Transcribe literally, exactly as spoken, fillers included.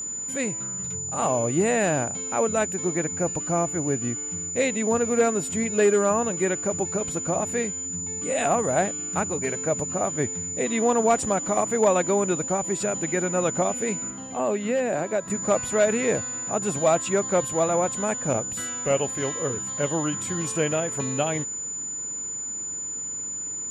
Coffee? Oh, yeah. I would like to go get a cup of coffee with you. Hey, do you want to go down the street later on and get a couple cups of coffee? Yeah, all right. I'll go get a cup of coffee. Hey, do you want to watch my coffee while I go into the coffee shop to get another coffee? Oh, yeah. I got two cups right here. I'll just watch your cups while I watch my cups. Battlefield Earth, every Tuesday night from nine